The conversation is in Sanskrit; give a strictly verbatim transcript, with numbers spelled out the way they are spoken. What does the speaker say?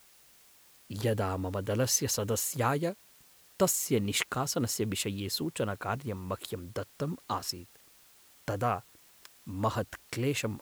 यदा मम दलस्य सदस्याय तस्य निष्कासनस्य विषये सूचनकार्यं मह्यं दत्तम् आसीत् तदा महत् क्लेशम्